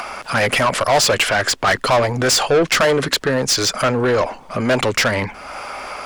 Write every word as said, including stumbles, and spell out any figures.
I account for all such facts by calling this whole train of experiences unreal, a mental train.